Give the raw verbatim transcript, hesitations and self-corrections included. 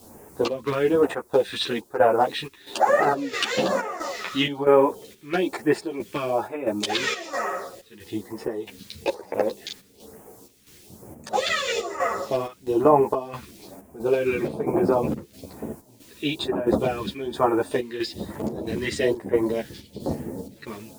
the log loader, which I've purposely put out of action, um, you will make this little bar here move, so if you can see, right. Bar, the long bar with a load of little fingers on. Each of those valves moves one of the fingers, and then this end finger, come on,